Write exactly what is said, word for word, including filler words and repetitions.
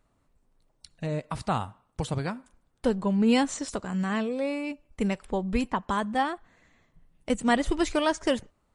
Ε, αυτά. Πώς τα πήγα? Το εγκομίασες στο κανάλι, την εκπομπή, τα πάντα. Έτσι, μ' αρέσει που είπες κιόλας, ξέρεις,